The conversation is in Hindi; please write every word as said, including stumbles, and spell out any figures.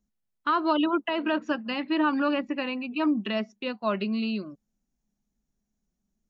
हाँ, बॉलीवुड टाइप रख सकते हैं, फिर हम लोग ऐसे करेंगे कि हम ड्रेस के अकॉर्डिंगली हों।